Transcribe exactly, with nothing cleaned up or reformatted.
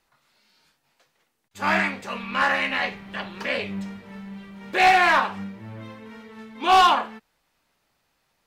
Time to marinate the meat! Beer! More!